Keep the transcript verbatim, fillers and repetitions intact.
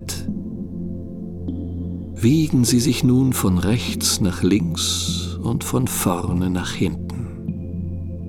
wiegen sie sich nun von rechts nach links und von vorne nach hinten.